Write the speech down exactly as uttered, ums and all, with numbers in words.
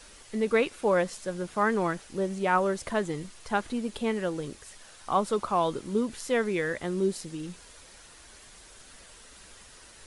In the great forests of the far north lives Yowler's cousin, Tufty the Canada lynx, also called Loup cervier and Lucivee.